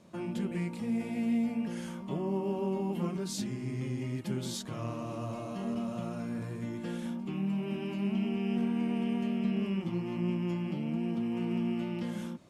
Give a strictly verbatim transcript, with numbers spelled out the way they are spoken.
To be king over the sea to sky. Mm-hmm.